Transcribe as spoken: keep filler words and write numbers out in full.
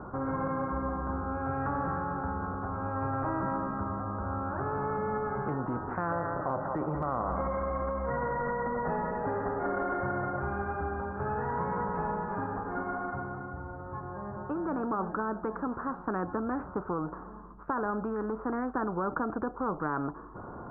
In the path of the Imam. In the name of God, the compassionate, the merciful. Shalom, dear listeners, and welcome to the program.